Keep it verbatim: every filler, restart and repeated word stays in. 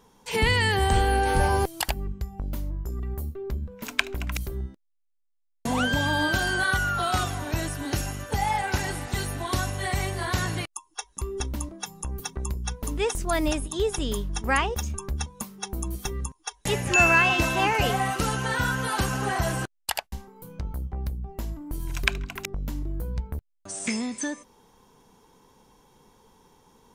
This one is easy, right? It's Mariah Carey. Santa.